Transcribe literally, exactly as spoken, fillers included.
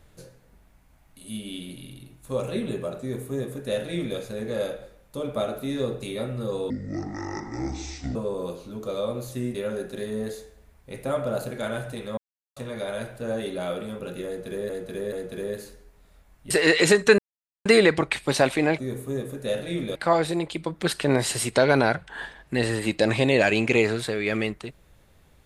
Y fue horrible el partido, fue, fue terrible, o sea, era todo el partido tirando los Luka Doncic, tirar de tres, estaban para hacer canasta y no en la canasta y la abrían para tirar de tres, de tres, de tres. Es, es entendible porque pues al final fue, fue terrible. Es un equipo pues que necesita ganar, necesitan generar ingresos obviamente.